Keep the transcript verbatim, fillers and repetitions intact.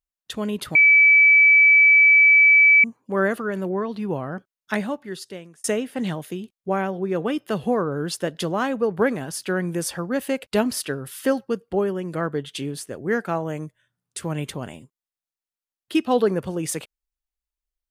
twenty twenty. Wherever in the world you are, I hope you're staying safe and healthy while we await the horrors that July will bring us during this horrific dumpster filled with boiling garbage juice that we're calling twenty twenty. Keep holding the police accountable.